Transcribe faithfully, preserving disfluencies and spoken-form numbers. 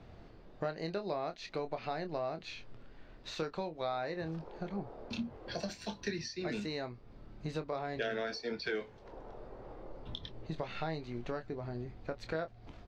Run into launch, go behind launch, circle wide, and head home. How the fuck did he see me? I see him. He's up behind you. Yeah, I know, I see him too. He's behind you, directly behind you. Got the scrap?